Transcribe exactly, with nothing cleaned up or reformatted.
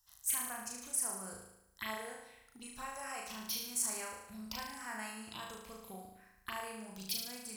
सांग्रांथि फोसावो आरो बिफा गाहाय खान्थिनि सायाव हमथानो हानायनि आदबफोरखौ आरिमु बिथिङै